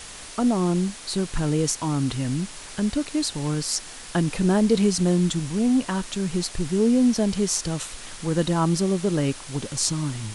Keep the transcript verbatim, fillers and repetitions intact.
Anon Sir Pelleas armed him, and took his horse, and commanded his men to bring after his pavilions and his stuff where the Damsel of the Lake would assign.